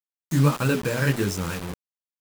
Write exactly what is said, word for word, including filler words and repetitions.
über alle Berge sein.